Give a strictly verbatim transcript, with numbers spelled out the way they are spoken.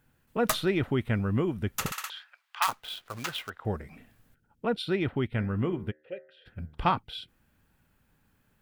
Let's see if we can remove the clicks and pops from this recording. Let's see if we can remove the clicks and pops.